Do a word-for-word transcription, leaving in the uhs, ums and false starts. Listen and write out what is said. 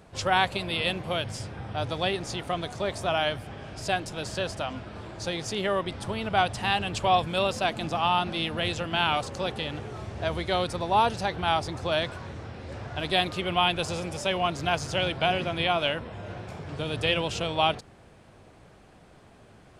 Tracking the inputs, uh, the latency from the clicks that I've sent to the system. So you can see here we're between about ten and twelve milliseconds on the Razer mouse clicking. If we go to the Logitech mouse and click, and again, keep in mind this isn't to say one's necessarily better than the other, though the data will show the Logitech.